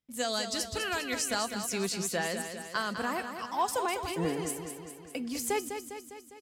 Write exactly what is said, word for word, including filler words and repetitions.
Zilla, just put it on yourself and see what she says. Um, but I also, my opinion is, you said